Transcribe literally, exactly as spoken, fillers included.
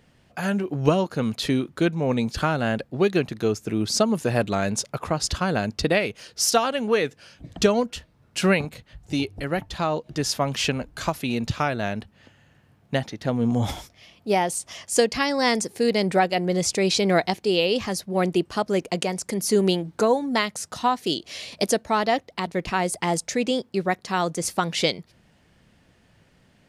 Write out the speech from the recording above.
And welcome to Good Morning Thailand. We're going to go through some of the headlines across Thailand today, starting with don't drink the erectile dysfunction coffee in Thailand. Natty, tell me more. Yes. So Thailand's Food and Drug Administration, or F D A, has warned the public against consuming Go Max coffee. It's a product advertised as treating erectile dysfunction.